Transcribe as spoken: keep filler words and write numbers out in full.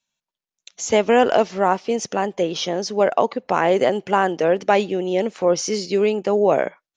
Several of Ruffin's plantations were occupied and plundered by Union forces during the war.